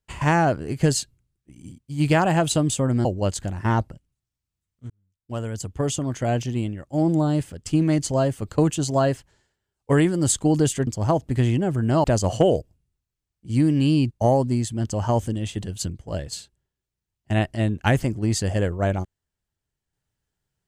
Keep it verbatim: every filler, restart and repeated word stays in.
have, because you got to have some sort of mental what's going to happen. Mm-hmm. Whether it's a personal tragedy in your own life, a teammate's life, a coach's life, or even the school district mental health, because you never know as a whole. You need all these mental health initiatives in place. And, and I think Lisa hit it right on.